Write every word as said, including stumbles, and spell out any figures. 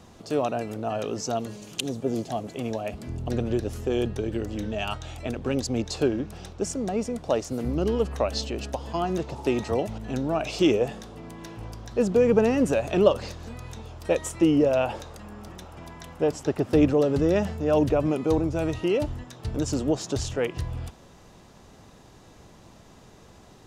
I don't even know, it was, um, it was busy times. Anyway, I'm going to do the third burger review now, and it brings me to this amazing place in the middle of Christchurch, behind the cathedral, and right here is Burger Bonanza. And look, that's the, uh, that's the cathedral over there, the old government buildings over here, and this is Worcester Street.